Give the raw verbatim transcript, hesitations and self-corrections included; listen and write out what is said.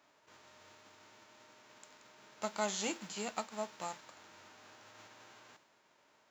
покажи где аквапарк